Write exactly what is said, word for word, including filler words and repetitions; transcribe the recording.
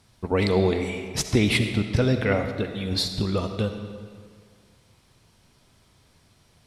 Railway station to telegraph the news to London.